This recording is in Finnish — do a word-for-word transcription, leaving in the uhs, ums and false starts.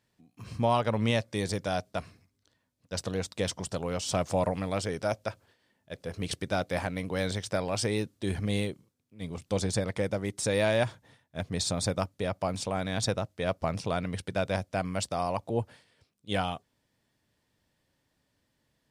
mä oon alkanut miettiä sitä, että tästä oli just keskustelu jossain foorumilla siitä, että, että, että miksi pitää tehdä niin kuin ensiksi tällaisia tyhmiä, niin kuin tosi selkeitä vitsejä ja että missä on setupia ja punchline ja setupia ja punchline, miksi pitää tehdä tämmöistä alkuun. Ja